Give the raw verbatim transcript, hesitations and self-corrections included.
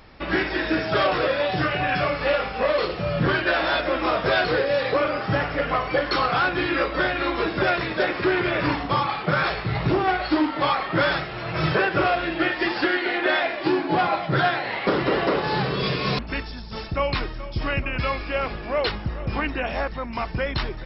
Brenda having my baby.